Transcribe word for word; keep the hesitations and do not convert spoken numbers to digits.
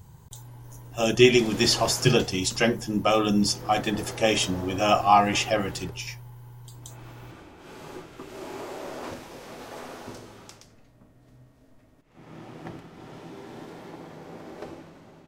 Her dealing with this hostility strengthened Boland's identification with her Irish heritage.